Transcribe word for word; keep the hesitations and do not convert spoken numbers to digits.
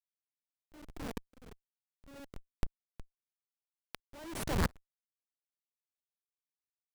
One step.